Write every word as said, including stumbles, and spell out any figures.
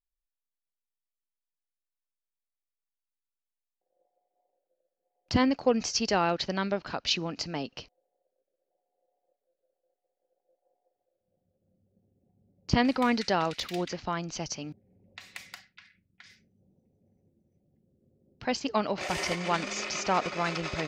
Turn the quantity dial to the number of cups you want to make. Turn the grinder dial towards a fine setting. Press the on-off button once to start the grinding process.